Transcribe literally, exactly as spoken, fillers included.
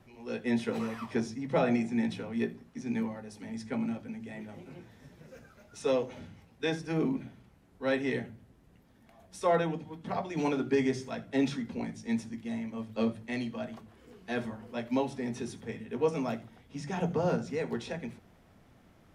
I'm gonna let intro that because he probably needs an intro. He, he's a new artist, man. He's coming up in the game now. So this dude right here started with, with probably one of the biggest like entry points into the game of, of anybody ever, like most anticipated. It wasn't like, he's got a buzz. Yeah, we're checking for